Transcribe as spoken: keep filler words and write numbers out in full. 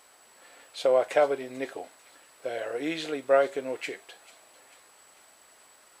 so are covered in nickel. They are easily broken or chipped.